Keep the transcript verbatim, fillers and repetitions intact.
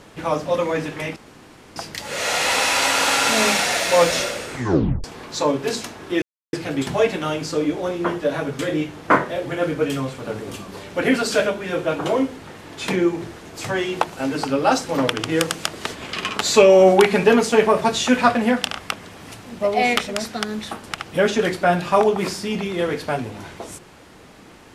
because otherwise it makes too much. So this is can be quite annoying, so you only need to have it ready when everybody knows what they're doing. But here's a setup. We have got one, two, three, and this is the last one over here. So we can demonstrate what, what should happen here. The air should expand. Air should expand. How will we see the air expanding?